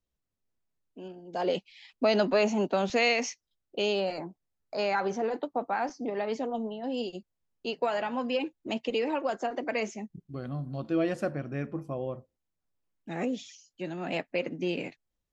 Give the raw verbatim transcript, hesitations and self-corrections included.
Mm, dale. Bueno, pues entonces eh, eh, avísale a tus papás, yo le aviso a los míos y, y cuadramos bien. Me escribes al WhatsApp, ¿te parece? Bueno, no te vayas a perder, por favor. Ay, yo no me voy a perder.